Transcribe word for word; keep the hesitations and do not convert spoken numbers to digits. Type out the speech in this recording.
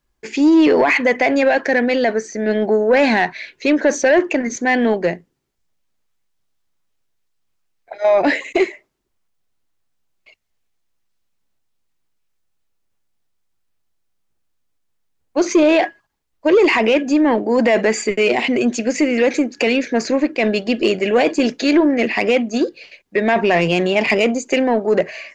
في واحدة تانية بقى كراميلا بس من جواها في مكسرات، كان اسمها نوجا. اه. بصي هي كل الحاجات دي موجودة، بس احنا انتي بصي دلوقتي بتتكلمي في مصروفك كان بيجيب ايه. دلوقتي الكيلو من الحاجات دي بمبلغ، يعني هي الحاجات دي ستيل موجودة.